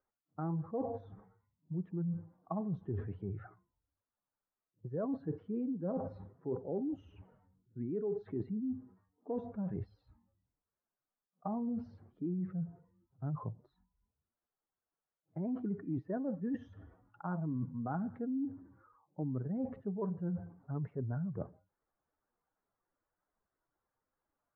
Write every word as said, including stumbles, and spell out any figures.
Aan God moet men alles durven geven. Zelfs hetgeen dat voor ons, werelds gezien, kostbaar is. Alles geven aan God. Eigenlijk uzelf dus arm maken om rijk te worden aan genade.